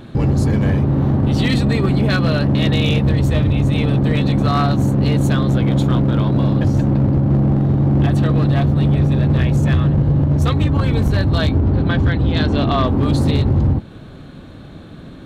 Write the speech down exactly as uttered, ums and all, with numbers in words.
when it's N A? It's usually when you have a N A three seventy Z with a three inch exhaust, it sounds like a trumpet almost. That turbo definitely gives it a nice sound. Some people even said, like, my friend, he has a uh, boosted